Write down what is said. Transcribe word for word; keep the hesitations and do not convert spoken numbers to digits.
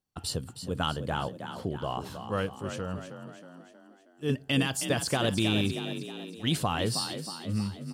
have without a doubt cooled off. Right, for sure. And, and that's that's got to be refis. Mm-hmm.